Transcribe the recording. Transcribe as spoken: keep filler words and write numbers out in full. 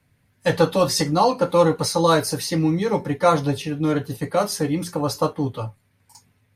Это тот сигнал, который посылается всему миру при каждой очередной ратификации Римского статута.